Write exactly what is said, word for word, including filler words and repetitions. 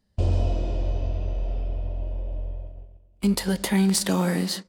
Into the train stores.